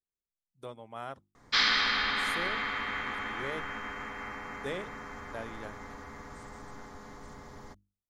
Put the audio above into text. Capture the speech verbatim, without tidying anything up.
Don Omar. C. Luis Miguel. D. Daddy Yankee.